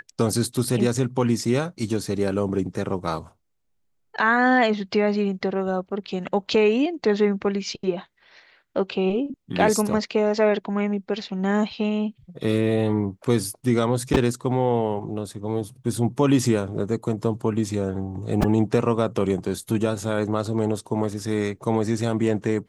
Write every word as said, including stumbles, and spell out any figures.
Entonces tú En- serías el policía y yo sería el hombre interrogado. Ah, eso te iba a decir interrogado por quién. Ok, entonces soy un policía. Ok, algo Listo. más que vas a saber como de mi personaje. Em, pues digamos que eres como, no sé cómo es, pues un policía, te cuenta un policía en, en un interrogatorio, entonces tú ya sabes más o menos cómo es ese, cómo es ese ambiente